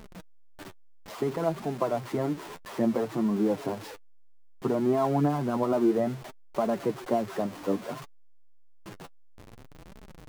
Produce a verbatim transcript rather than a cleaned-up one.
Sé que les comparacions sempre són odioses, però n'hi ha una de molt evident per a aquest cas que ens toca.